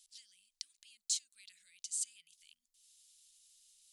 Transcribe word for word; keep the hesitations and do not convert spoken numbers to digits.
Lily, don't be in too great a hurry to say anything.